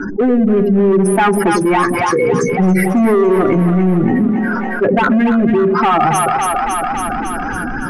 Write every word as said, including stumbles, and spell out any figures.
always really selfishly acted and you feel you're in the moment, but that moment will pass.